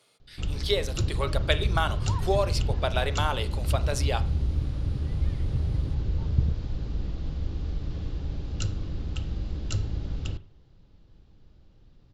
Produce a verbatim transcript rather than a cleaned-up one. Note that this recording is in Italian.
In chiesa, tutti col cappello in mano, fuori si può parlare male e con fantasia.